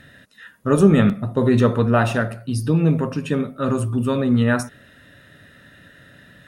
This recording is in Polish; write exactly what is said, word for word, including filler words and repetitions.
"Rozumiem," odpowiedział Podlasiak i z dumnym poczuciem rozbudzonej niejasnej